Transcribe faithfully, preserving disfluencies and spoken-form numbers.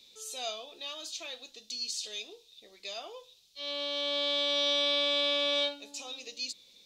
So now let's try it with the D string. Here we go. It's telling me the D string.